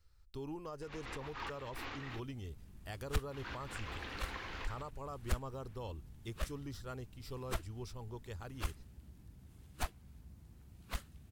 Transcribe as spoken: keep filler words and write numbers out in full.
তরুণ আজাদের চমৎকার off spin বোলিংয়ে এগারো রানে পাঁচ উইকেট। থানাপাড়া ব্যায়ামাগার দল একচল্লিশ রানে কিশলয় যুব সংঘকে হারিয়ে